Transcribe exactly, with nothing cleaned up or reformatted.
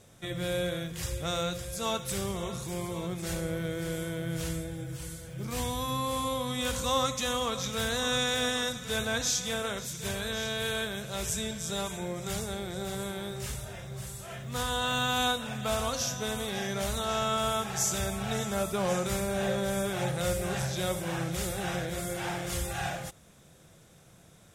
روی خاک حجره دلش گرفته از این زمونه، من براش بمیرم سنی نداره هنوز جوونه.